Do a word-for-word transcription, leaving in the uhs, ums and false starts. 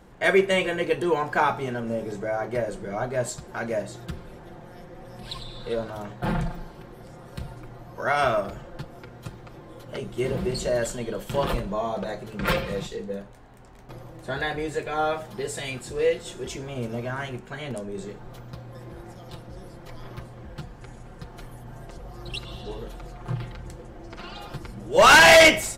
Everything a nigga do, I'm copying them niggas, bro. I guess, bro. I guess. I guess. Hell no. Bro. Hey, get a bitch ass nigga the fucking ball back and he make that shit, bro. Turn that music off. This ain't Twitch. What you mean, nigga? I ain't playing no music. What?